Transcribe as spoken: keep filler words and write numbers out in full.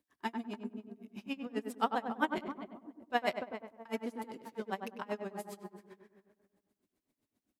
I mean, he was all I wanted, but I just didn't feel like I was